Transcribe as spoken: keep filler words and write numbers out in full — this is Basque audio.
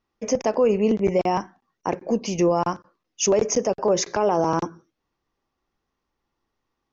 Zuhaitzetako ibilbidea, arkutiroa, zuhaitzetako eskalada...